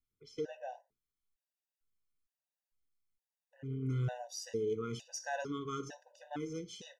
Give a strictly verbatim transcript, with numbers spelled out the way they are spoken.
Vai ser legal. Não sei, eu acho que os caras vão fazer um pouquinho mais antigo.